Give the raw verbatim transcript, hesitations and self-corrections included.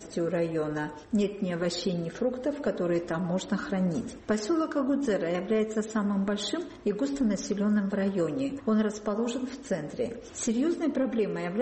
у района. Нет ни овощей, ни фруктов, которые там можно хранить. Поселок Агудзера является самым большим и густонаселенным в районе. Он расположен в центре. Серьезной проблемой является